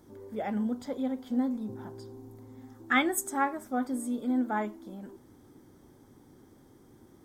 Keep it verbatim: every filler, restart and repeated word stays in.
wie eine Mutter ihre Kinder lieb hat. Eines Tages wollte sie in den Wald gehen.